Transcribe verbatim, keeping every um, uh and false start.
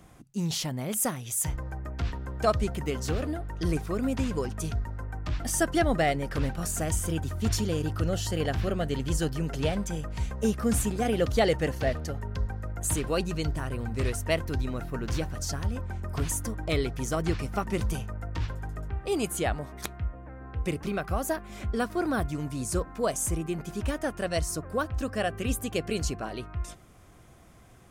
in Chanel Zeiss. Topic del giorno: le forme dei volti. Sappiamo bene come possa essere difficile riconoscere la forma del viso di un cliente e consigliare l'occhiale perfetto. Se vuoi diventare un vero esperto di morfologia facciale, questo è l'episodio che fa per te. Iniziamo! Per prima cosa, la forma di un viso può essere identificata attraverso quattro caratteristiche principali.